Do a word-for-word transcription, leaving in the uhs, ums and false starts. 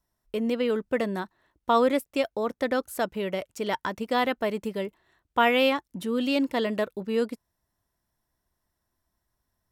എന്നിവയുൾപ്പെടുന്ന പൗരസ്ത്യ ഓർത്തഡോക്സ് സഭയുടെ ചില അധികാരപരിധികൾ പഴയ ജൂലിയൻ കലണ്ടർ ഉപയോഗി